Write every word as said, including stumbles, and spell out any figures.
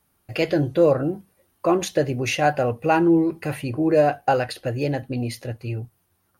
Aquest entorn consta dibuixat al plànol que figura a l'expedient administratiu.